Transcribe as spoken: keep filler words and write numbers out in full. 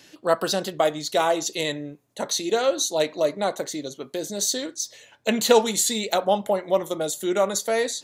represented by these guys in tuxedos, like, like not tuxedos, but business suits, until we see at one point one of them has food on his face.